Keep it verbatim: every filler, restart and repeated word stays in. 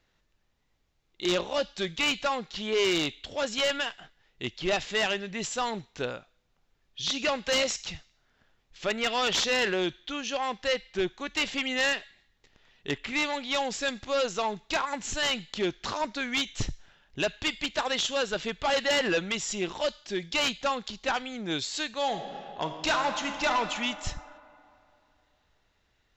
Et Roth Gaëtan qui est troisième et qui va faire une descente gigantesque. Fanny Rochelle toujours en tête côté féminin. Et Clément Guillon s'impose en quarante-cinq trente-huit. La pépite ardéchoise a fait parler d'elle, mais c'est Roth Gaëtan qui termine second en quarante-huit quarante-huit.